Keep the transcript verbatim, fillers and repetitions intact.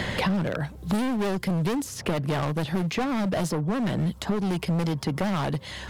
Counter, Lear will convince Skedgel that her job as a woman totally committed to God